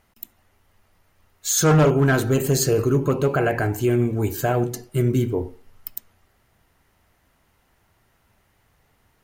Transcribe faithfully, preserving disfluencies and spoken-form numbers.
Solo algunas veces el grupo toca la canción "Without" en vivo.